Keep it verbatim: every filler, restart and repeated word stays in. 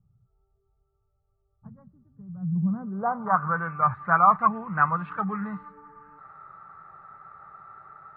اگر کسی غیبت بکنه لم یقبل الله صلاته، نمازش قبول نیست.